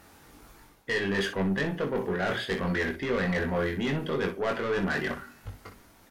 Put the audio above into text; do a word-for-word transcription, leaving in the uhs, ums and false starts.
El descontento popular se convirtió en el Movimiento del cuatro de mayo.